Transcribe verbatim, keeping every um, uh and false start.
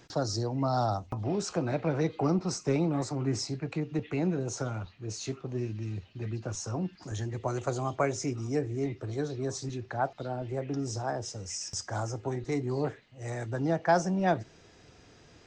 fazer uma busca, né, para ver quantos tem no nosso município que depende dessa, desse tipo de, de, de habitação. A gente pode fazer uma parceria via empresa, via sindicato, para viabilizar essas casas para o interior. É, da Minha Casa Minha Vida